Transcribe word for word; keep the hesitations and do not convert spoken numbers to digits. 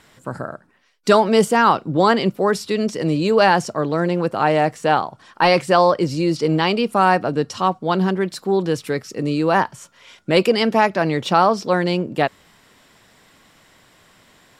for her. Don't miss out. One in four students in the U S are learning with I X L. I X L is used in ninety-five of the top one hundred school districts in the U S. Make an impact on your child's learning. Get